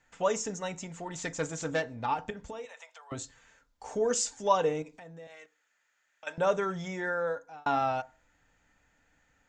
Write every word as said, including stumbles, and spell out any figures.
Twice since nineteen forty-six has this event not been played. I think there was course flooding, and then another year, uh,